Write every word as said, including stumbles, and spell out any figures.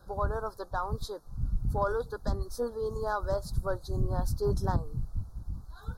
border of the township follows the Pennsylvania-West Virginia state line.